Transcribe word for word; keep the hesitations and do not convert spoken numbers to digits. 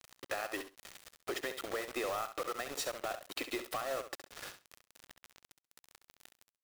daddy, which makes Wendy laugh, but reminds him that he could get fired.